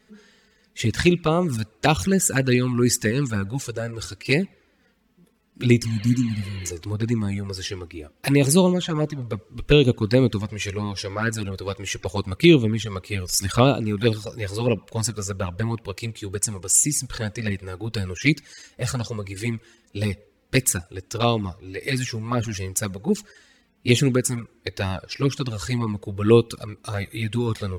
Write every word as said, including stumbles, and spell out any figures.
שהתחיל פעם ותכלס עד היום לא הסתיים, והגוף עדיין מחכה להתמודד עם הדבר הזה, להתמודד עם האיום הזה שמגיע. אני אחזור על מה שאמרתי בפרק הקודם, לטובת מי שלא שמע את זה, ולטובת מי שפחות מכיר, ומי שמכיר, סליחה, אני, יודע, אני אחזור על הקונספט הזה בהרבה מאוד פרקים, כי הוא בעצם הבסיס מבחינתי להתנהגות האנושית, איך אנחנו מגיבים לפצע, לטראומה, לאיזשהו משהו שנמצא בגוף. יש לנו בעצם את השלושת הדרכים המקובלות הידועות לנו,